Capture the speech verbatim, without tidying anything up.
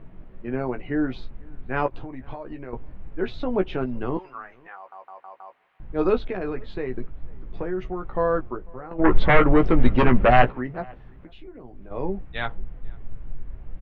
You know, and here's now Tony Pollard. You know, there's so much unknown right now. You know, those guys, like say, the, the players work hard. Brett Brown works hard with them to get them back rehab, but you don't know. Yeah.